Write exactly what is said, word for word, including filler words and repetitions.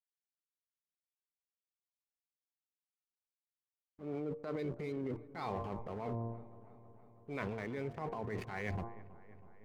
มันจะเป็นเพลงยุคเก่าครับแต่ว่าหนังหลายเรื่องชอบเอาไปใช้อะครับ